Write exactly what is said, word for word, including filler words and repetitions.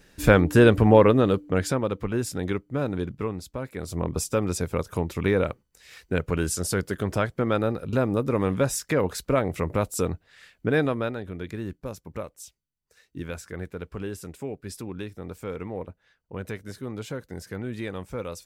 Femtiden på morgonen uppmärksammade polisen en grupp män vid Brunnsparken som man bestämde sig för att kontrollera. När polisen sökte kontakt med männen lämnade de en väska och sprang från platsen, men en av männen kunde gripas på plats. I väskan hittade polisen två pistolliknande föremål och en teknisk undersökning ska nu genomföras